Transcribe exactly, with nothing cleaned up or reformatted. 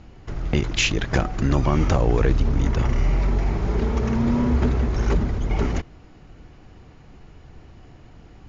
e circa novanta ore di guida.